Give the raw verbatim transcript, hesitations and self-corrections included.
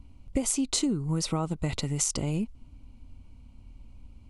Bessie too was rather better this day.